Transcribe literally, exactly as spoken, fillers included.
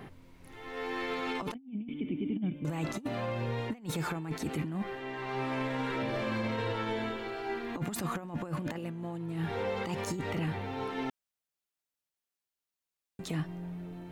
Όταν γεννήθηκε το κίτρινο αρκουδάκι, δεν είχε χρώμα κίτρινο. Όπως το χρώμα που έχουν τα λεμόνια, τα κίτρα.